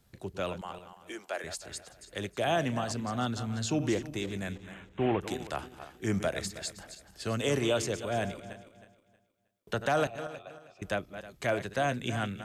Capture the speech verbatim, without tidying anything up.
vaikutelma ympäristöstä. Eli äänimaisema on aina semmoinen subjektiivinen tulkinta ympäristöstä. Se on eri asia kuin ääni. Mutta tällä sitä käytetään ihan